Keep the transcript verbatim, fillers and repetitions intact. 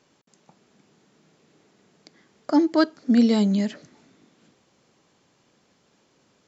компот миллионер